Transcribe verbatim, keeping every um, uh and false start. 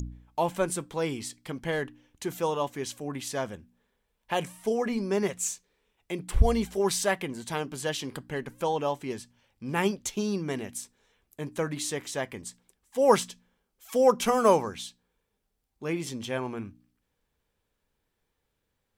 offensive plays compared to Philadelphia's forty-seven. Had forty minutes and twenty-four seconds of time of possession compared to Philadelphia's nineteen minutes and thirty-six seconds. Forced four turnovers. Ladies and gentlemen,